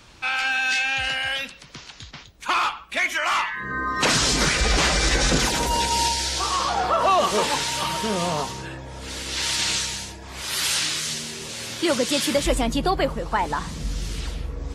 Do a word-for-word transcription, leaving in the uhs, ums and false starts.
哎，唱开始了。六个街区的摄像机都被毁坏了。